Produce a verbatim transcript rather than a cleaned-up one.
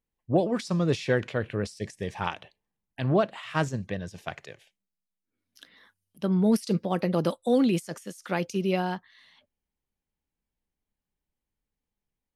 What were some of the shared characteristics they've had? And what hasn't been as effective? The most important or the only success criteria